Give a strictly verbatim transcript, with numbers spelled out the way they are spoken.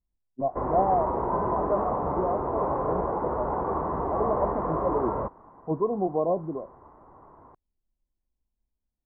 لا ده ده دي اكتر من اقول لك ابسط مثال ايه؟ حضور المباراه دلوقتي